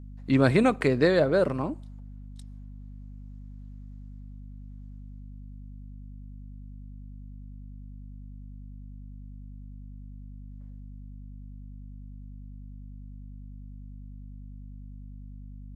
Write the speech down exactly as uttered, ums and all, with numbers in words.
Imagino que debe haber, ¿no?